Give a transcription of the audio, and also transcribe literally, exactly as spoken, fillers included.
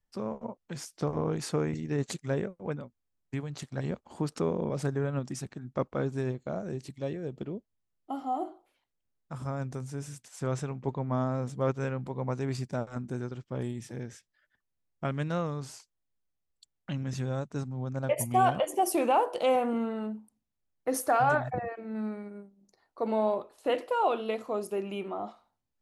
So- estoy, soy de Chiclayo, bueno, vivo en Chiclayo. Justo va a salir una noticia que el Papa es de acá, de Chiclayo, de Perú. Ajá. Ajá, entonces este, se va a hacer un poco más, va a tener un poco más de visitantes de otros países. Al menos en mi ciudad es muy buena la Esta, comida. esta ciudad em, está Dime. em, como cerca o lejos de Lima.